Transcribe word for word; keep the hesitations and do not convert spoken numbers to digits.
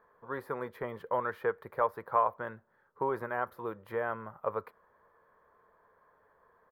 recently changed ownership to Kelsey Kaufman, who is an absolute gem of a